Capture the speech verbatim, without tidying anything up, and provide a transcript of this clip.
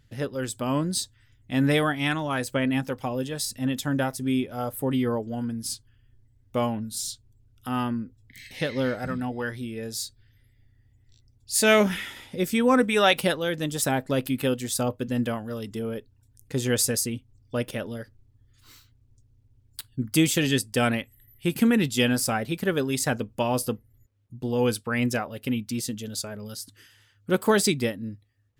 Hitler's bones, and they were analyzed by an anthropologist, and it turned out to be a forty-year-old woman's bones. Um, Hitler, I don't know where he is. So, if you want to be like Hitler, then just act like you killed yourself, but then don't really do it, because you're a sissy, like Hitler. Dude should have just done it. He committed genocide. He could have at least had the balls to blow his brains out like any decent genocidalist. But of course he didn't.